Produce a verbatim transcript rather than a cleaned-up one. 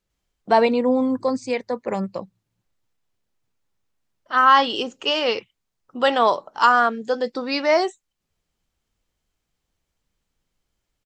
Va a venir un concierto pronto. Ay, es que, bueno, am, donde tú vives,